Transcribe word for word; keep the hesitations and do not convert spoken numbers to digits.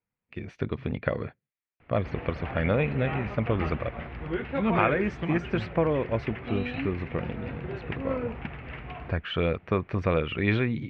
jakie z tego wynikały. Bardzo, bardzo fajne. No i, no i jest naprawdę zabawne. Ale jest, jest też sporo osób, którym się to zupełnie nie spodobało. Także to, to zależy. Jeżeli